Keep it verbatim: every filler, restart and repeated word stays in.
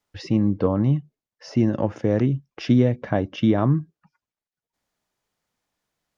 Sin doni, sin oferi ĉie kaj ĉiam?